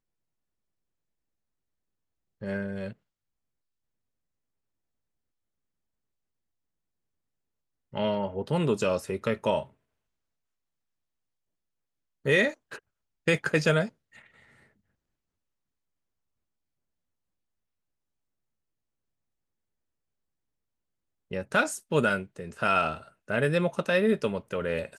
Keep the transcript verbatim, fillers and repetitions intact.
えー、ああ、ほとんどじゃあ正解か。え正解じゃない？いや、タスポなんてさ、誰でも答えれると思って俺、